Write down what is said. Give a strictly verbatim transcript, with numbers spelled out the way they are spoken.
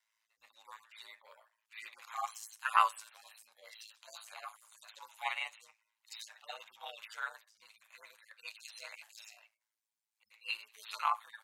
Lord people, people costs the houses and the voices plus out additional financing is eligible insurance. You can pay with your H S A and say. eighty percent off your